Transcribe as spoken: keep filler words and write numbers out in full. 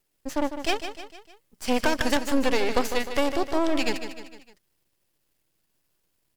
스럽게 제가 그 작품들을 읽었을 때도 떠올리게